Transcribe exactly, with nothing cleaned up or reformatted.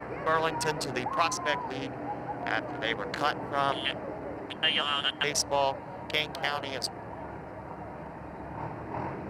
Burlington to the Prospect League after they were cut from baseball. Kane County is